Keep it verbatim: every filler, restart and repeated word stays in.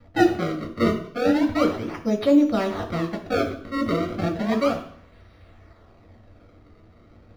Which any price